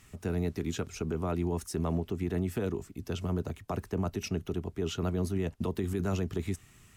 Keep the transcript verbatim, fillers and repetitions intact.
Na terenie Tylicza przebywali łowcy mamutów i reniferów i też mamy taki park tematyczny, który po pierwsze nawiązuje do tych wydarzeń prehistorycznych,